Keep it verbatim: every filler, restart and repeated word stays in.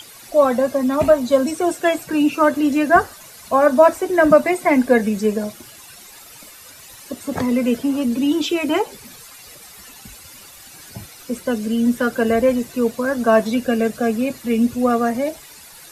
को ऑर्डर करना हो बस जल्दी से उसका स्क्रीनशॉट लीजिएगा और व्हाट्सएप नंबर पे सेंड कर दीजिएगा। सबसे पहले देखें ये ग्रीन शेड है, इसका ग्रीन सा कलर है जिसके ऊपर गाजरी कलर का ये प्रिंट हुआ हुआ है।